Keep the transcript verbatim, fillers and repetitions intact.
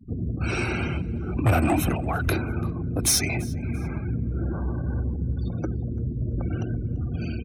But I don't know if it'll work. Let's see.